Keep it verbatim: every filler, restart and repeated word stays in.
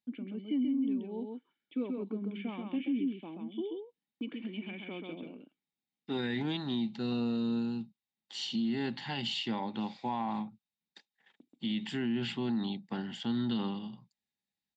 整个现金流就会跟不上，但是你房租你肯定还是要交的。对，因为你的企业太小的话，以至于说你本身的